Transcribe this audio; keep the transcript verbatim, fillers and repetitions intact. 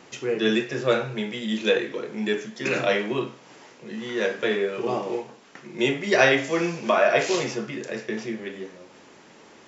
the latest one maybe is like got in the future I work maybe I buy a Oppo maybe iPhone but iPhone is a bit expensive already now